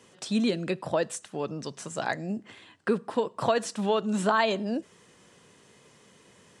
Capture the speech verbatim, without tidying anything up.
Reptilien gekreuzt wurden sozusagen, gekreuzt worden seien.